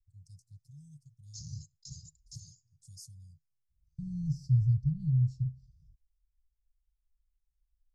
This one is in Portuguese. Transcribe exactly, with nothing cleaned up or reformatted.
contato com a clínica para te acionar. Isso, exatamente.